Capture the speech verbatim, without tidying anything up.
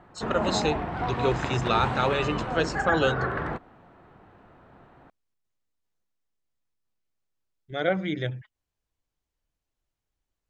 isso pra você, do que eu fiz lá e tal, e a gente vai se falando. Maravilha.